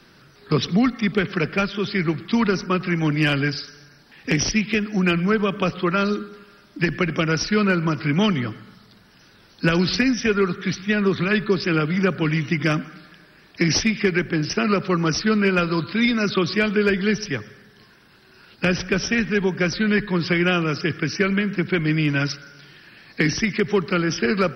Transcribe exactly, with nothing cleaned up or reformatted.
Los múltiples fracasos y rupturas matrimoniales exigen una nueva pastoral de preparación al matrimonio. La ausencia de los cristianos laicos en la vida política exige repensar la formación de la doctrina social de la Iglesia. La escasez de vocaciones consagradas, especialmente femeninas, exige fortalecer la